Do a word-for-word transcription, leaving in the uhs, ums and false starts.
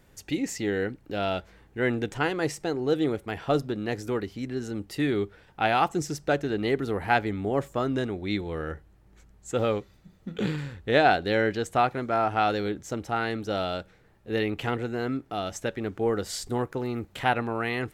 This piece here, uh, during the time I spent living with my husband next door to Hedonism two, I often suspected the neighbors were having more fun than we were. So, yeah, they're just talking about how they would sometimes uh, they'd encounter them uh, stepping aboard a snorkeling catamaran